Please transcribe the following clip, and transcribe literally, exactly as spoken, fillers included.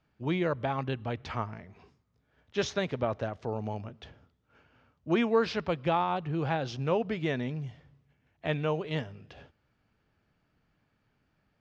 we are bounded by time. Just think about that for a moment. We worship a God who has no beginning and no end.